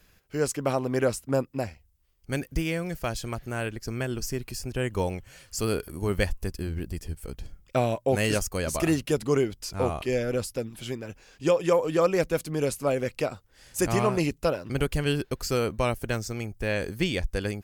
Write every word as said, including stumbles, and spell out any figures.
hur jag ska behandla min röst, men nej. Men det är ungefär som att när liksom mellocirkusen drar igång så går vettet ur ditt huvud. Ja, och nej, jag skojar bara. Skriket går ut ja. och eh, rösten försvinner. Jag, jag, jag letar efter min röst varje vecka. Se till ja. om ni hittar den. Men då kan vi också, bara för den som inte vet eller